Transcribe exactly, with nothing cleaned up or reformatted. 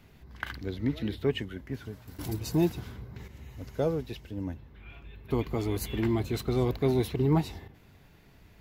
Возьмите листочек, записывайте. Объясняете? Отказываетесь принимать? Кто отказывается принимать? Я сказал, отказываюсь принимать.